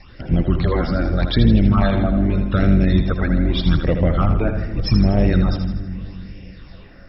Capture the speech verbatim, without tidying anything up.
Наколькі важнае значэнне мае манументальная і тапанімічная прапаганда, і ці мае яна